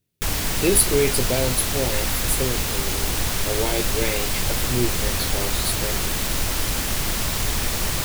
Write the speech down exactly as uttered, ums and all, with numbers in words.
This creates a balance point, facilitating a wide range of movements while suspended.